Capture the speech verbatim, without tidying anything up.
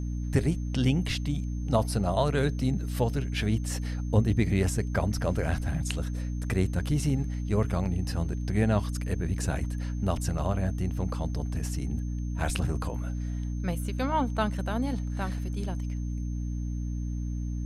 drittlinkste Nationalrätin von der Schweiz. Und ich begrüße ganz, ganz recht herzlich die Greta Gysin, Jahrgang neunzehnhundertdreiundachtzig, eben wie gesagt, Nationalrätin vom Kanton Tessin. Herzlich willkommen. Merci vielmals. Danke, Daniel. Danke für die Einladung.